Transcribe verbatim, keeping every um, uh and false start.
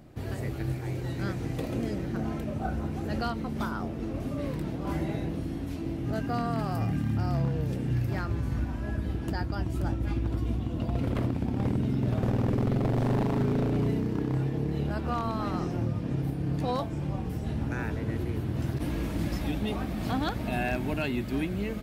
ใส่ตะไคร้อ่ะหนึ่งค่ะแล้วก็ข้าวเปล่าแล้วก็เอายำดากอนสลัดแล้วก็โค้กบ้าเลยนะสิ Excuse me? Uh-huh. Uh, what are you doing here?